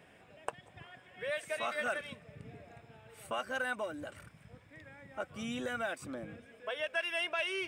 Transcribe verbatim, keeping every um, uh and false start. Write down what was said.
फखर फखर है बॉलर, अकील है बैट्समैन। भाई इधर ही नहीं भाई,